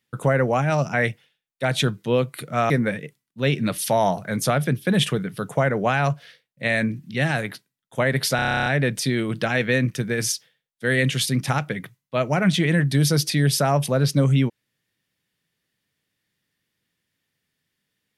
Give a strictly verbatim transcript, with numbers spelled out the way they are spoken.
for quite a while. I got your book uh, in the late in the fall. And so I've been finished with it for quite a while. And yeah, ex- quite excited to dive into this very interesting topic. But why don't you introduce us to yourself? Let us know who you